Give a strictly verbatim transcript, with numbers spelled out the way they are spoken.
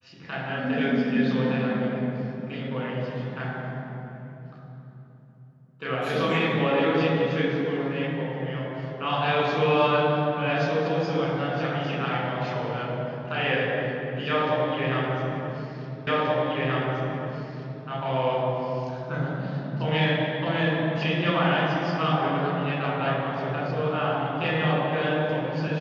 一起看，他他就直接说他要跟跟一国人一起去看，对吧？就说明我的优先级确实不如那英国朋友。然后还有说，本来说周四晚上想一起打羽毛球的，他也比较同意的样子，比较同意的样子。然后后面后面前一天晚上一起吃饭，我就问他明天打不打羽毛球，他说啊，明天要跟同事。